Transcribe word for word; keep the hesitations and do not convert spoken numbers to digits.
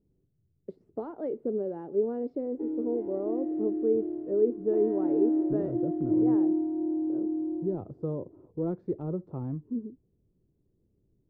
spotlight some of that. We want to share this with the whole world, hopefully at least Billy's wife. But yeah, definitely. Yeah. So. Yeah, so we're actually out of time.